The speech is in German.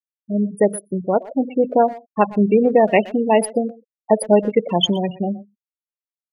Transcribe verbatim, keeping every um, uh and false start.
und setzten Bordcomputer hatten weniger Rechenleistung als heutige Taschenrechner.